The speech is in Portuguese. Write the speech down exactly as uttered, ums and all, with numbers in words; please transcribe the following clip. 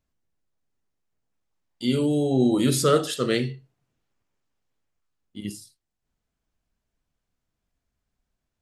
E o, e o Santos também. Isso.